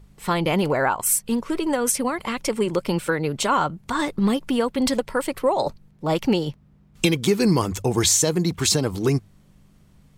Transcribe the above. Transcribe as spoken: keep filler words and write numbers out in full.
find anywhere else, including those who aren't actively looking for a new job, but might be open to the perfect role, like me. In a given month, over seventy percent of LinkedIn